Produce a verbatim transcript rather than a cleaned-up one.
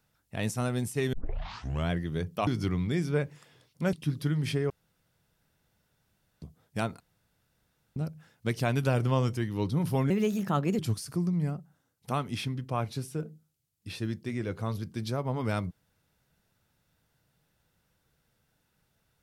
Yani insanlar beni sevmiyor gibi. Daha bir durumdayız ve kültürün bir şeyi yani ve kendi derdimi anlatıyor gibi oldu. Formula ile ilgili kavgayı da çok sıkıldım ya. Tamam, işin bir parçası. İşte bitti geliyor. Comes with the job ama ben